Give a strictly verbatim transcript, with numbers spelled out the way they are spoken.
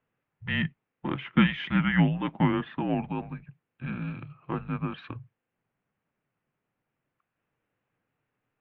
bir başka işleri yoluna koyarsa, oradan da e, hallederse.